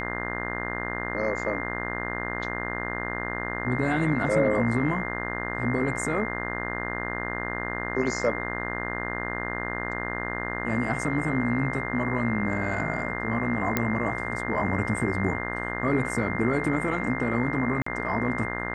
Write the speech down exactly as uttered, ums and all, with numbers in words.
اه فاهم. وده يعني من آخر آه الأنظمة. تحب أقول لك السبب؟ قول السبب. يعني أحسن مثلا من إن أنت تمرن آه، تمرن العضلة مرة واحدة في الأسبوع أو مرتين في الأسبوع. هقول لك السبب دلوقتي. مثلا أنت لو أنت مرنت عضلتك